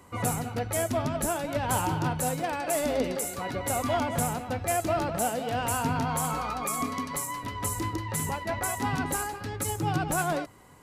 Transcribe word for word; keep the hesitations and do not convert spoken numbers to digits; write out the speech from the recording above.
संत के बधया दया रे बजतब संत के बधया बजतब संत के बधया।